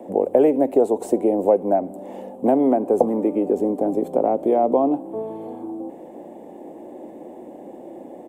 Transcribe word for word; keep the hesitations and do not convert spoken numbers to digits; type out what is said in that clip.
Elég neki az oxigén, vagy nem? Nem ment ez mindig így az intenzív terápiában.